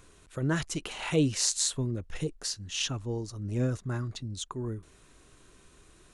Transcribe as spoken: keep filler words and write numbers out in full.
Frenetic haste swung the picks and shovels, and the earth mountains grew.